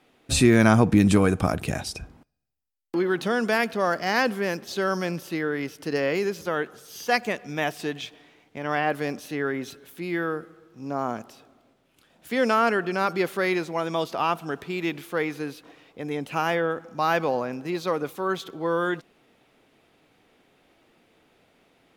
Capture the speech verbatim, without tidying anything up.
you, and I hope you enjoy the podcast. We return back to our Advent sermon series today. This is our second message in our Advent series, Fear Not. Fear not or do not be afraid is one of the most often repeated phrases in the entire Bible, and these are the first words